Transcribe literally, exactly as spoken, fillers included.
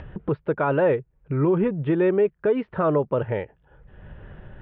पुस्तकालय लोहित जिले में कई स्थानों पर हैं।